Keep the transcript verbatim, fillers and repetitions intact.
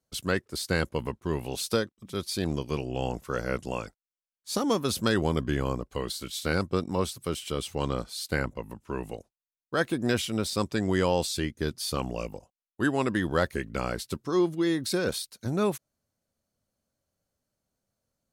make the stamp of approval stick, but it seemed a little long for a headline. Some of us may want to be on a postage stamp, but most of us just want a stamp of approval. Recognition is something we all seek at some level. We want to be recognized to prove we exist, and no